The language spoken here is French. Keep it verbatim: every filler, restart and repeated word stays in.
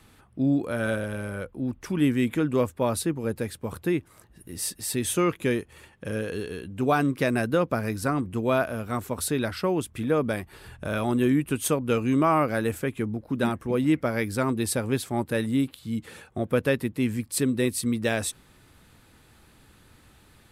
où, euh, où tous les véhicules doivent passer pour être exportés. C'est sûr que euh, Douane Canada, par exemple, doit euh, renforcer la chose. Puis là, ben, euh, on a eu toutes sortes de rumeurs à l'effet qu'il y a beaucoup d'employés, par exemple, des services frontaliers qui ont peut-être été victimes d'intimidation.